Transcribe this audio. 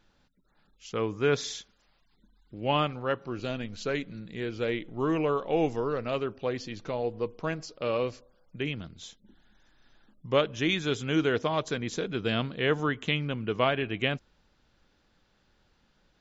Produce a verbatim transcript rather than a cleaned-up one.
So this one representing Satan is a ruler over, another place he's called the prince of demons. But Jesus knew their thoughts, and he said to them, every kingdom divided against